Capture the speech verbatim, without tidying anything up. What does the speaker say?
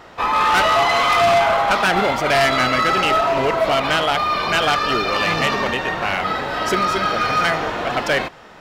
ถ้าตามที่ผมแสดงมามันก็จะมีมูดความน่ารักน่ารักอยู่อะไรให้ทุกคนได้ติดตามซึ่งซึ่งผมค่อนข้างประทับใจ